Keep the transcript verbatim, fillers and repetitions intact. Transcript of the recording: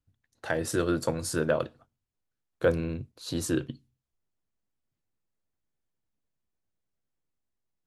台式或是中式的料理嘛，跟西式的比。